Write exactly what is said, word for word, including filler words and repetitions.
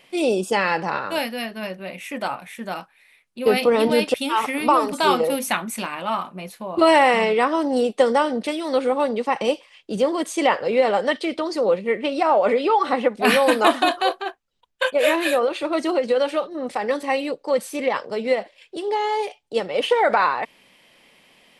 试一下它。对对对对，是的，是的，因对，为因不然就为平真的时用不到忘记。就想不起来了，没错，对，嗯。然后你等到你真用的时候，你就发现，哎，已经过期两个月了。那这东西我是这药我是用还是不用呢？也然后有的时候就会觉得说，嗯，反正才用过期两个月，应该也没事儿吧。